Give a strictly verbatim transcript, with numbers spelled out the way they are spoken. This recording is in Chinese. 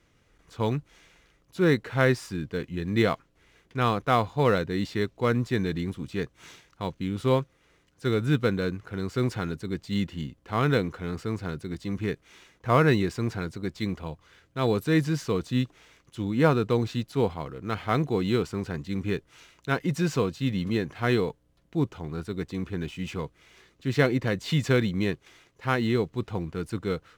从最开始的原料，那到后来的一些关键的零组件，好，比如说这个日本人可能生产了这个记忆体，台湾人可能生产了这个晶片，台湾人也生产了这个镜头。那我这一只手机主要的东西做好了，那韩国也有生产晶片，那一只手机里面它有不同的这个晶片的需求，就像一台汽车里面它也有不同的这个